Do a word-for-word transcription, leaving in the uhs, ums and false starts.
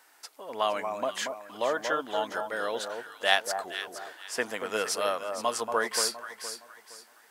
allowing, allowing much, much larger, larger longer barrels. That's cool. Same thing with this. Uh, muzzle brakes.